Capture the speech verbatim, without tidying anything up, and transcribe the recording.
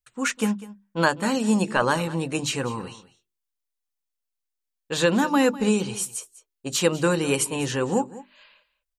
Пушкин Наталье Николаевне Гончаровой. Жена моя прелесть, и чем долее я с ней живу,